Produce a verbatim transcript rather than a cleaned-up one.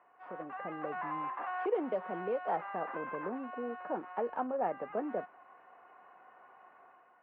Shirin Kallabi, shirin da kan leƙa saƙo da lungu kan al'amura daban-daban.